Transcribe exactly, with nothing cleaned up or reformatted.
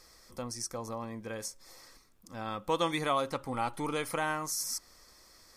tam získal zelený dres. Potom vyhral etapu na Tour de France,